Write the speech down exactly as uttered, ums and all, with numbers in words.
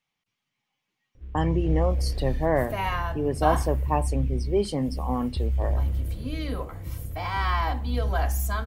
Unbeknownst to her, Fab- he was also passing his visions on to her. Like, if you are fabulous, some